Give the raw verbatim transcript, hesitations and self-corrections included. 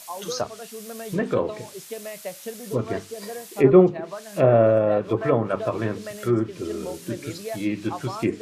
D'accord, ok. Ok. Et donc, euh, donc là, on a parlé un petit peu de, de tout ce qui est, de tout ce qui est